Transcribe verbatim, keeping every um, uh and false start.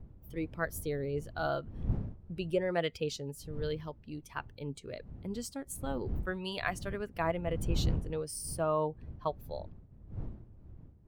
three-part series of beginner meditations to really help you tap into it. And just start slow. For me, I started with guided meditations, and it was so helpful.